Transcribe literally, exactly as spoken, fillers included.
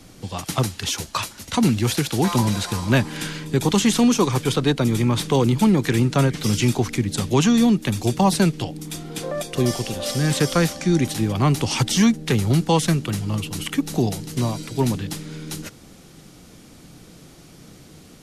があるでしょうか。多分利用している人多いと思うんですけどもね、え今年総務省が発表したデータによりますと、日本におけるインターネットの人口普及率は ごじゅうよんてんごパーセント ということですね。世帯普及率ではなんと はちじゅういってんよんパーセント にもなるそうです。結構なところまで